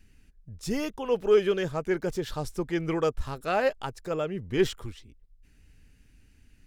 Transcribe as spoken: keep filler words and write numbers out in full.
যে কোনও প্রয়োজনে হাতের কাছে স্বাস্থ্যকেন্দ্রটা থাকায় আজকাল আমি বেশ খুশি।